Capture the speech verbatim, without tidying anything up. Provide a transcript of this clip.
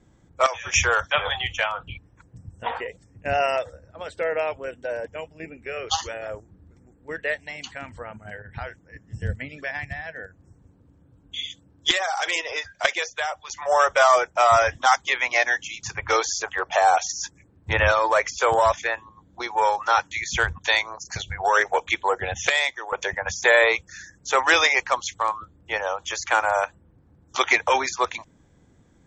Oh, for sure. Definitely a new challenge. Okay. Uh, I'm going to start off with uh, Don't Believe in Ghosts. Uh, where'd that name come from? Or how, is there a meaning behind that? Or? Yeah, I mean, it, I guess that was more about uh, not giving energy to the ghosts of your past. You know, like so often we will not do certain things because we worry what people are going to think or what they're going to say. So really it comes from, you know, just kind of looking, always looking